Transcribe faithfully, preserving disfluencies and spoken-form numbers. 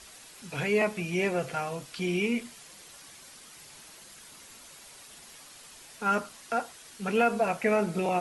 भाई आप ये बताओ कि आप आ, मतलब आपके पास दो